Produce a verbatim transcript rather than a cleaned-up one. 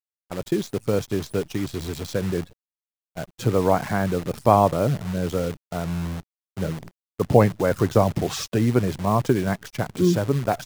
realities. The first is that Jesus is ascended uh, to the right hand of the Father, and there's a um, you know the point where, for example, Stephen is martyred in Acts chapter mm. seven. That's